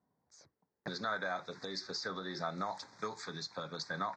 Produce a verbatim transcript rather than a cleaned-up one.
There's no doubt that these facilities are not built for this purpose. They're not